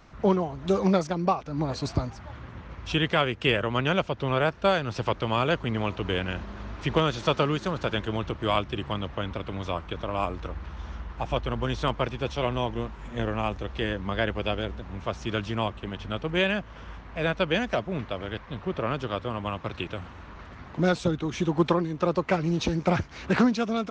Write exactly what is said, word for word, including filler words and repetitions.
O no? Una sgambata in buona sostanza. Ci ricavi che Romagnoli ha fatto un'oretta e non si è fatto male, quindi molto bene. Fin quando c'è stato lui siamo stati anche molto più alti di quando poi è entrato Musacchio, tra l'altro. Ha fatto una buonissima partita Cialanoglu, era un altro che magari poteva avere un fastidio al ginocchio, invece è andato bene. Ed è andata bene anche la punta, perché Cutrone ha giocato una buona partita. Come al solito è uscito Cutrone, è entrato Kalinic, entra... è cominciata un'altra